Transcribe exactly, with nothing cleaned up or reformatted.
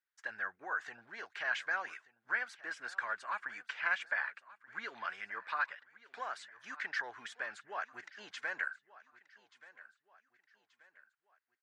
than their worth in real cash value. Ramps business cards offer you cash back, real money in your pocket. Plus, you control who spends what with each vendor.